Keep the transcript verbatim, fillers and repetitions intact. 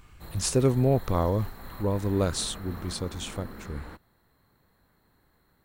Instead of more power, rather less would be satisfactory.